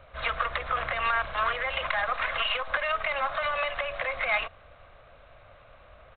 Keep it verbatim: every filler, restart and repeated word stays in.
Yo creo que es un tema muy delicado y yo creo que no solamente hay trece, hay